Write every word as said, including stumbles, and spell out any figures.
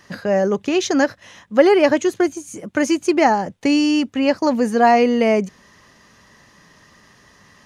локейшенах. Валерия, я хочу спросить, спросить тебя. Ты приехала в Израиль